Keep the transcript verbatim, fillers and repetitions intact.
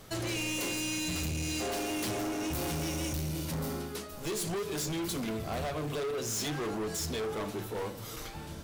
This wood is new to me. I haven't played a zebra wood snare drum before.